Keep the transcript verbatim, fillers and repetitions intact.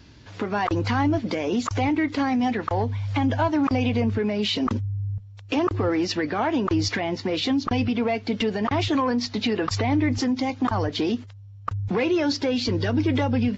providing time of day, standard time interval, and other related information. Inquiries regarding these transmissions may be directed to the National Institute of Standards and Technology, radio station W W